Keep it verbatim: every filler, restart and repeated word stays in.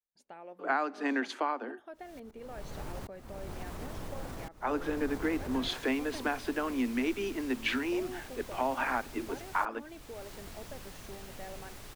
Alexander's father. Alexander the Great, the most famous Macedonian. Maybe in the dream that Paul had, it was Alex.